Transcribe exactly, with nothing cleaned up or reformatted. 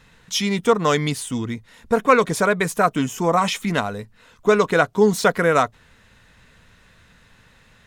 Cini tornò in Missouri per quello che sarebbe stato il suo rush finale, quello che la consacrerà